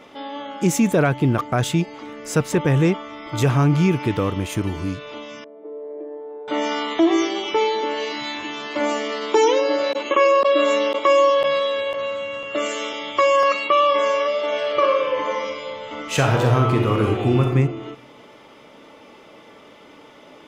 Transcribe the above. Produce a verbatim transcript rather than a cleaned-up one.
इसी तरह की नक्काशी सबसे पहले जहांगीर के दौर में शुरू हुई। शाहजहां के दौरे हुकूमत में